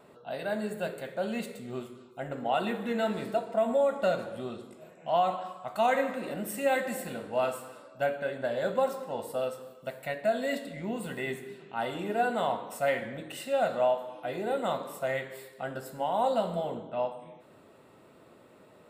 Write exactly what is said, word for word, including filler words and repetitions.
Iron is the catalyst used and molybdenum is the promoter used. Or according to N C E R T syllabus, that in the Haber's process, the catalyst used is iron oxide, mixture of iron oxide and small amount of